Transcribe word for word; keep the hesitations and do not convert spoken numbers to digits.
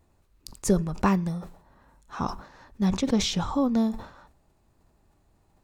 怎么办呢？好，那这个时候呢，